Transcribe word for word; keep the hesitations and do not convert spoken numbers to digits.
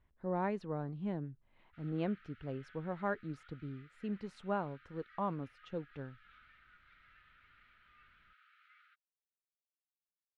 Her eyes were on him, and the empty place where her heart used to be seemed to swell till it almost choked her.